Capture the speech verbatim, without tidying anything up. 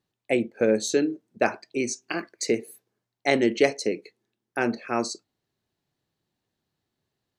a person that is active, energetic, and has